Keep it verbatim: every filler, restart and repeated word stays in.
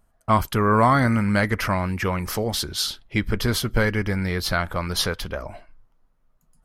After Orion and Megatron joined forces, he participated in the attack on the Citadel.